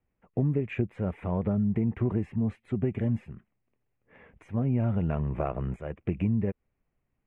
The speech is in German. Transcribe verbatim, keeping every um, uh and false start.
Umweltschützer fordern, den Tourismus zu begrenzen. Zwei Jahre lang waren seit Beginn der